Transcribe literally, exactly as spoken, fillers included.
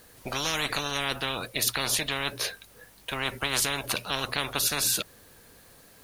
Glory, Colorado is considered to represent all campuses